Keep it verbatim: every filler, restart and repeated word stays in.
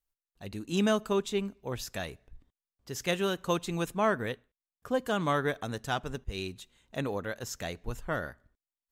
I do email coaching or Skype. To schedule a coaching with Margaret, click on Margaret on the top of the page and order a Skype with her.